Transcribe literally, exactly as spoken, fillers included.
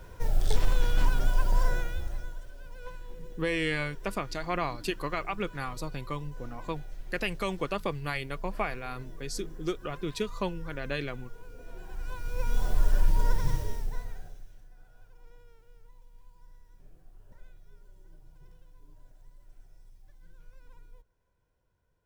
Về tác phẩm Trại Hoa Đỏ, chị có gặp áp lực nào do thành công của nó không? Cái thành công của tác phẩm này nó có phải là một cái sự dự đoán từ trước không? Hay là đây là một...